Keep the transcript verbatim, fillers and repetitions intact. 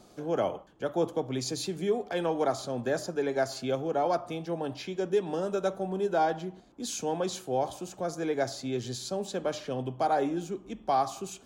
rural. De acordo com a Polícia Civil, a inauguração dessa delegacia rural atende a uma antiga demanda da comunidade e soma esforços com as delegacias de São Sebastião do Paraíso e Passos,